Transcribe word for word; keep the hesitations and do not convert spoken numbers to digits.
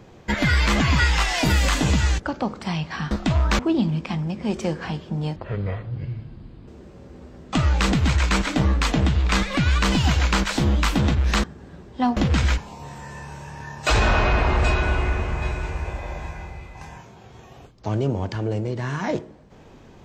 ก็ตกใจค่ะผู้หญิงด้วยกันไม่เคยเจอใครกินเยอะขนาดนี้เราตอนนี้หมอทำอะไรไม่ได้